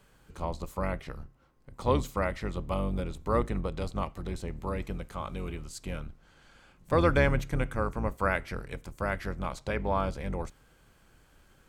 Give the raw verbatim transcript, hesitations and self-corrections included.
that caused the fracture. A closed fracture is a bone that is broken but does not produce a break in the continuity of the skin. Further damage can occur from a fracture if the fracture is not stabilized and or